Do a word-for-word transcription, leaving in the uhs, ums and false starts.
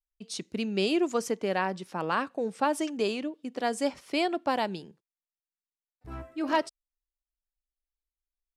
Primeiro você terá de falar com o fazendeiro e trazer feno para mim. E o ratinho